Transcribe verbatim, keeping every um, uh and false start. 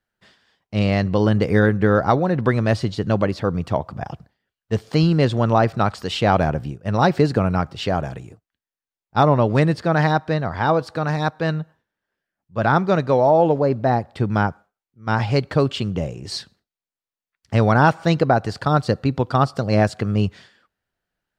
and Belinda Arender, I wanted to bring a message that nobody's heard me talk about. The theme is when life knocks the shout out of you. And life is going to knock the shout out of you. I don't know when it's going to happen or how it's going to happen, but I'm going to go all the way back to my, my head coaching days. And when I think about this concept, people constantly asking me,